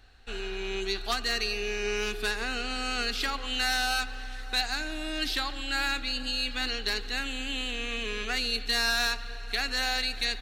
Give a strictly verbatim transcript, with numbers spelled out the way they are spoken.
بقدر فأنشرنا, فأنشرنا به بلدة ميتا كذلك